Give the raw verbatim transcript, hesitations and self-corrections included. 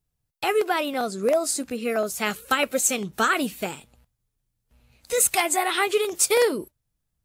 Everybody knows real superheroes have five percent body fat. This guy's at one hundred two.